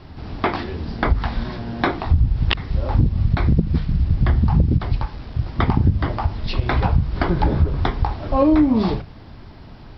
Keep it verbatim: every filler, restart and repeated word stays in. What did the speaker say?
Change up. Oh!